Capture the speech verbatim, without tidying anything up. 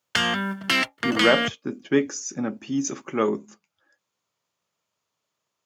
He wrapped the twigs in a piece of cloth.